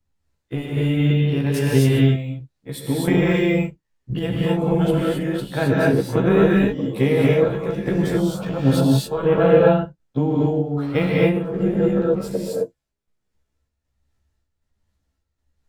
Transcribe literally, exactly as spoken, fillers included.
Eh, vieras que estuve viendo unos videos musicales de poder que a ti te gusta mucho la música. ¿Cuál era tu género preferido de artistas?